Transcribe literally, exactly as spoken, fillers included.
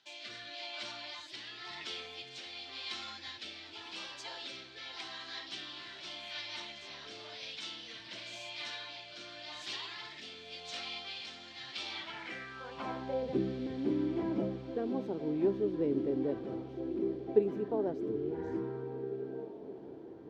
Estamos orgullosos de entendernos. Principado de Asturias.